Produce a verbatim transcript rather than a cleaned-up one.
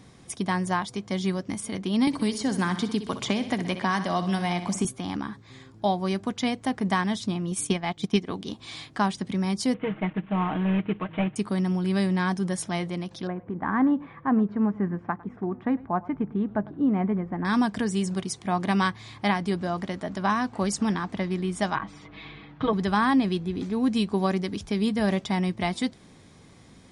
dan zaštite životne sredine koji će označiti početak dekade obnove ekosistema. Ovo je početak današnje emisije Večiti drugi. Kao što primećujete, sve su to lepi početci koji nam ulivaju nadu da slede neki lepi dani, a mi ćemo se za svaki slučaj podsjetiti ipak i nedelje za nama kroz izbor iz programa Radio Beograda dva koji smo napravili za vas. Klub dva, Nevidljivi ljudi, Govori da bih te video, Rečeno i prećut,